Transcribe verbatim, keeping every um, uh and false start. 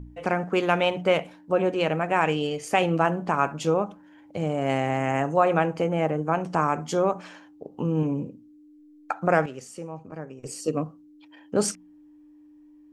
tranquillamente, voglio dire, magari sei in vantaggio, eh, vuoi mantenere il vantaggio, mm, bravissimo, bravissimo. Lo